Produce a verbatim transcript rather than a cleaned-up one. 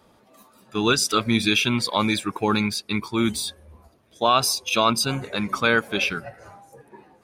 The list of musicians on these recordings includes Plas Johnson and Clare Fischer.